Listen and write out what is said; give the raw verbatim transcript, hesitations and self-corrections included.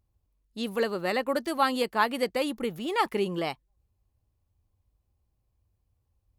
இவ்வளவு வெல கொடுத்து வாங்கிய காகிதத்த இப்படி வீணாக்குறீங்களே